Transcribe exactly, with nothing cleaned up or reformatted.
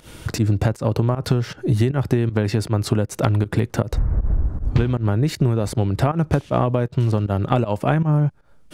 aktiven Pads automatisch, je nachdem welches man zuletzt angeklickt hat. Will man mal nicht nur das momentane Pad bearbeiten, sondern alle auf einmal,